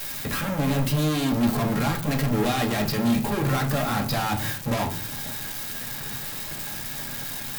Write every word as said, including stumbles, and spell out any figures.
ท่านนั้นที่มีความรักนะครับหรือว่าอยากจะมีคู่รักก็อาจจะบอก